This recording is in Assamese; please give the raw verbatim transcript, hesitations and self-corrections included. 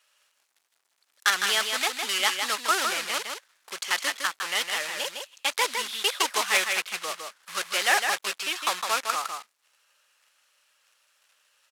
আমি আপোনাক নিৰাশ নকৰো মেডাম। কোঠাটোত আপোনাৰ কাৰণে এটা বিশেষ উপহাৰ থাকিব, হোটেলৰ অতিথিৰ সম্পৰ্ক।